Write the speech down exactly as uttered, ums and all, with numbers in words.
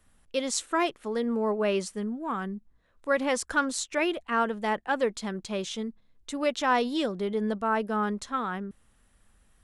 It is frightful in more ways than one, for it has come straight out of that other temptation to which I yielded in the bygone time.